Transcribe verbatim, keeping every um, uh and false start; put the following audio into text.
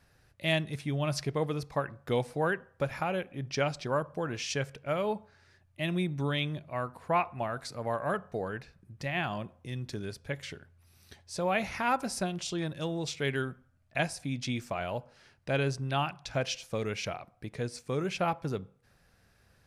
And if you want to skip over this part, go for it. But how to adjust your artboard is Shift O, and we bring our crop marks of our artboard down into this picture. So I have essentially an Illustrator S V G file that has not touched Photoshop, because Photoshop is a